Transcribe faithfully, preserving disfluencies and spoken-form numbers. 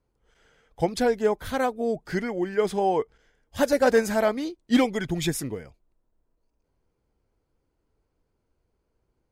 검찰개혁하라고 글을 올려서 화제가 된 사람이 이런 글을 동시에 쓴 거예요.